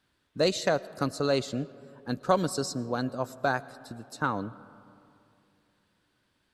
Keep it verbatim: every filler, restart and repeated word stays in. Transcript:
They shouted consolation and promises and went off back to the town.